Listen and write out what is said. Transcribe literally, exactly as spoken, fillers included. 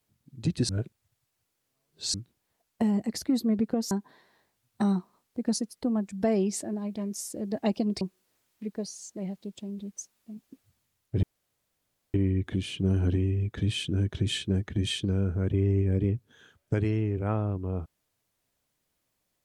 Dit is uh, excuse me, because uh, uh, because it's too much bass, and I don't, uh, I can't, because they have to change it. Hare Krishna, Hare Krishna, Krishna Krishna, Hare Hare, Hare Rama.